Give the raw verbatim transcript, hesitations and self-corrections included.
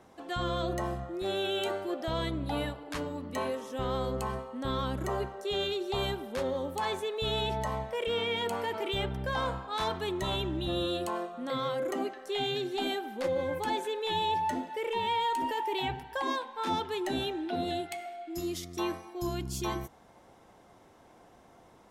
Никуда не убежал, на руки его возьми, крепко-крепко обними, на руки его возьми, крепко-крепко обними. Мишке хочет